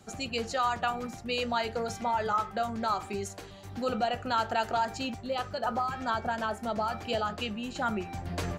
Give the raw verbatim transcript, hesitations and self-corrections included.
बस्ती के चार टाउन्स में माइक्रो स्मार्ट लॉकडाउन नाफिज। गुलबर्ग, नात्रा, कराची, लियाकत आबाद, नात्रा, नाज़िमाबाद के इलाके भी शामिल।